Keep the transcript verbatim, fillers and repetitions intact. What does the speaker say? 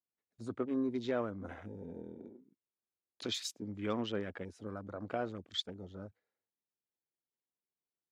Zupełnie nie wiedziałem, yy, co się z tym wiąże, jaka jest rola bramkarza, oprócz tego, że